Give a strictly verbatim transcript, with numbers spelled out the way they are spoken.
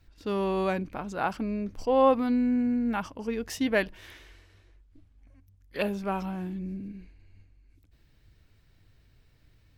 so ein paar Sachen proben nach Orioxie, weil es war ein